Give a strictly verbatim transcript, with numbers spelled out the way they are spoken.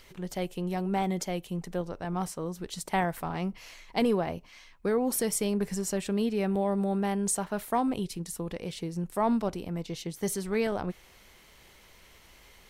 People are taking, young men are taking to build up their muscles, which is terrifying. Anyway, we're also seeing, because of social media, more and more men suffer from eating disorder issues and from body image issues. This is real, and we